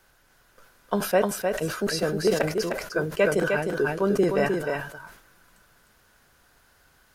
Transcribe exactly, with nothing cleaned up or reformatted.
En fait, en fait elle fonctionne de facto comme cathédrale de Pontevedra.